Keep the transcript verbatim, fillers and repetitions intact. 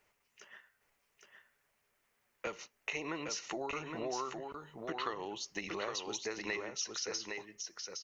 Of Cayman's four more patrols, the last was designated successful.